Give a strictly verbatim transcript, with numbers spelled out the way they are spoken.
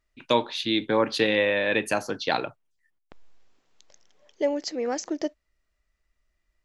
TikTok și pe orice rețea socială. Le mulțumim ascultătorilor.